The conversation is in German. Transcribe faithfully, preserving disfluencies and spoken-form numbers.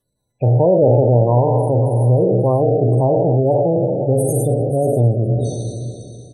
Erfolgerte daraus, dass es weltweit die breite Wirkung westlicher Prägung gibt.